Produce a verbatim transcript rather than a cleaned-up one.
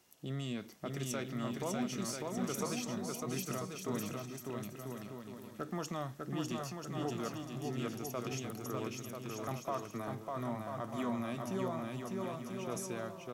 имеет отрицательную отрицательную слова, достаточно достаточно тоне. Как можно видеть, Воблер имеет достаточно компактное, но объемное тело. Сейчас я